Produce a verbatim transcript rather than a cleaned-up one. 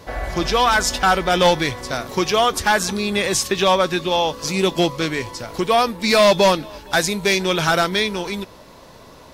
کجا از کربلا بهتر؟ کجا تضمین استجابت دعا زیر قبه بهتر؟ کدام بیابان از این بین الحرمین و این